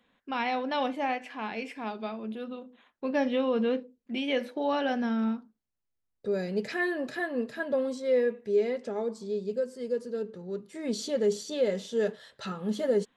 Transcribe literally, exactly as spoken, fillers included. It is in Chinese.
妈呀，那我现在来查一查吧。我觉得我感觉我都理解错了呢。对，你看看看东西，别着急，一个字一个字的读。巨蟹的蟹是螃蟹的蟹。